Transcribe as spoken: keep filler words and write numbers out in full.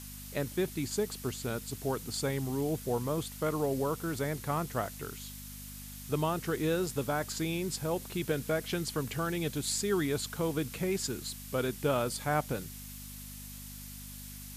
and fifty-six percent support the same rule for most federal workers and contractors. The mantra is the vaccines help keep infections from turning into serious COVID cases, but it does happen.